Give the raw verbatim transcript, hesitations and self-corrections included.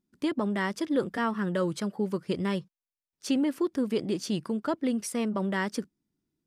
tiếp bóng đá chất lượng cao hàng đầu trong khu vực hiện nay. chín mươi phút thư viện địa chỉ cung cấp link xem bóng đá trực